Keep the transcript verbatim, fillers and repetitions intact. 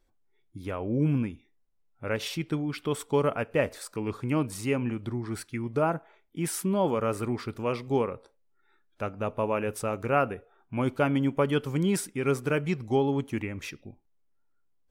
Я умный. Рассчитываю, что скоро опять всколыхнет землю дружеский удар и снова разрушит ваш город. Тогда повалятся ограды, мой камень упадет вниз и раздробит голову тюремщику.